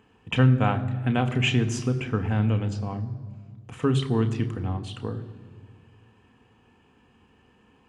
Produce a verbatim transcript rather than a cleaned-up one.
He turned back, and after she had slipped her hand on his arm, the first words he pronounced were,